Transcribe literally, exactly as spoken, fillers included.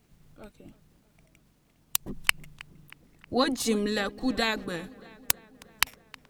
Okay. Wo dzim le Kudagbe.